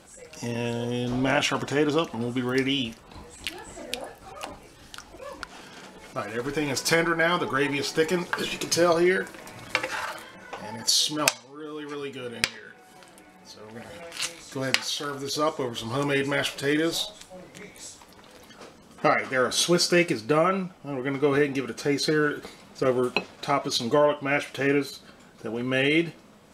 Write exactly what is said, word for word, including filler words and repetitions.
and mash our potatoes up, and we'll be ready to eat. Alright, everything is tender now. The gravy is thickened, as you can tell here. And it's smelling really, really good in here. So we're going to go ahead and serve this up over some homemade mashed potatoes. Alright, there, our Swiss steak is done. And we're going to go ahead and give it a taste here. It's over top of some garlic mashed potatoes that we made.